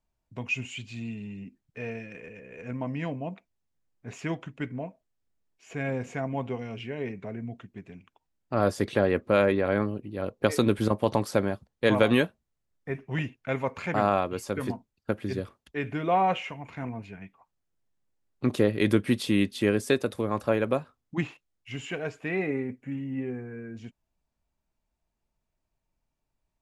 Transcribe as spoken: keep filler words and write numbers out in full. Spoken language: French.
Donc, je me suis dit, eh, elle m'a mis au monde, elle s'est occupée de moi, c'est, c'est à moi de réagir et d'aller m'occuper d'elle. Ah, c'est clair, il y a pas, il y a rien, il y a Et personne de plus important que sa mère. Et elle va voilà. mieux? Et oui, elle va très bien, Ah, bah ça me fait justement. très Et, plaisir. et de là, je suis rentré en Algérie, quoi. Ok. Et depuis, tu, tu es resté, t'as trouvé un travail là-bas? Oui, je suis resté et puis euh, j'ai